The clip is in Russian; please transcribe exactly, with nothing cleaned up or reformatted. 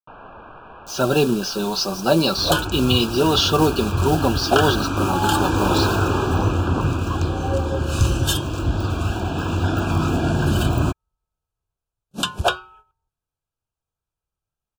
Со времени своего создания суд имеет дело с широким кругом сложных правовых вопросов.